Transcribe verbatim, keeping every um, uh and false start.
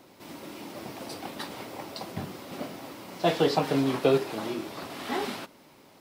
It's actually something you both can use.